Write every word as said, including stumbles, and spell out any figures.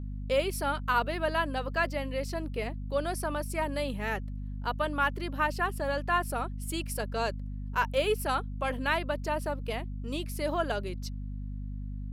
एहिसँ आबयवला नवका जेनरेशनकेँ कोनो समस्या नहि होयत, अपन मातृभाषा सरलतासँ सीखि सकत आ एहिसँ पढ़नाय बच्चासबकेँ नीक सेहो लगैत छै।